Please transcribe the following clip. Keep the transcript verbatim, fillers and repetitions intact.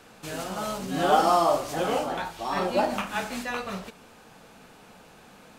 No, no. No. I, I, think, I think that was going to